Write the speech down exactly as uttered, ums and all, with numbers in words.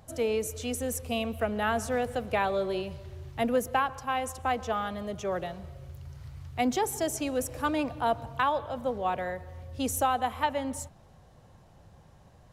days, Jesus came from Nazareth of Galilee and was baptized by John in the Jordan. And just as he was coming up out of the water, he saw the heavens